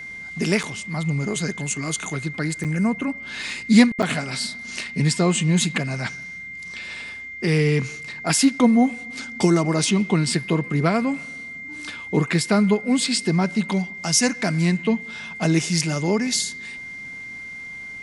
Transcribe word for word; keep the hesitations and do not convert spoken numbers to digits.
de lejos más numerosa de consulados que cualquier país tenga en otro, y embajadas en Estados Unidos y Canadá. Eh, así como colaboración con el sector privado, orquestando un sistemático acercamiento a legisladores